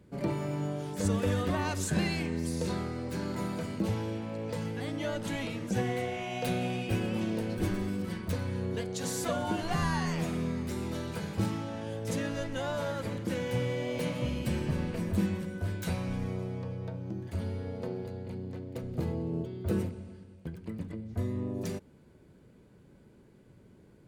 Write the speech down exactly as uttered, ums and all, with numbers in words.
So your life sleeps and your dreams ache. Let your soul lie till another day.